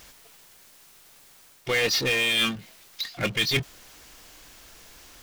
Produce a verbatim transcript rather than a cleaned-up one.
Pues eh, al principio